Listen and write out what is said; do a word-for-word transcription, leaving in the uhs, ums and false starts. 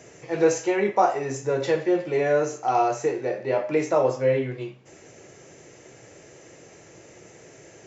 And the scary part is the champion players uh said that their playstyle was very unique.